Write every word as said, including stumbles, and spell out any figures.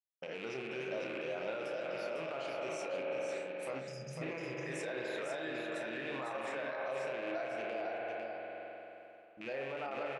يعني لازم تسأل، يعني أنا سألت السؤال ده عشان تسأل. فأنت تسأل السؤال اللي يخليني ما أعرفش أوصل للأكل ده. زي ما أنا عملت